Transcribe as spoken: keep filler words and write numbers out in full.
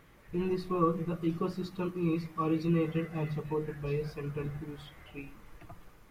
In this work, the ecosystem is originated and supported by a central use tree.